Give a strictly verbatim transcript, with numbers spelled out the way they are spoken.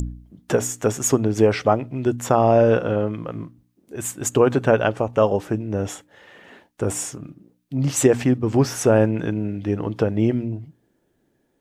das, das ist so eine sehr schwankende Zahl. Ähm, es, es deutet halt einfach darauf hin, dass, dass nicht sehr viel Bewusstsein in den Unternehmen